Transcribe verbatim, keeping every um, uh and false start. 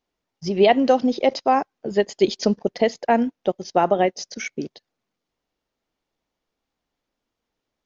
Sie werden doch nicht etwa, setzte ich zum Protest an, doch es war bereits zu spät.